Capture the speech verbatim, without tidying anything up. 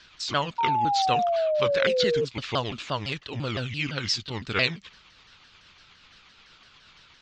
South in Woodstock, wat de uitzettingsbevel ontvang het om hulle huurhuise te ontruim.